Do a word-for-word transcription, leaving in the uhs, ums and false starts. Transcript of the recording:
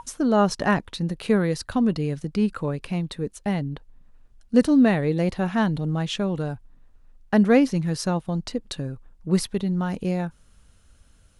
As the last act in the curious comedy of the decoy came to its end, little Mary laid her hand on my shoulder, and raising herself on tiptoe, whispered in my ear,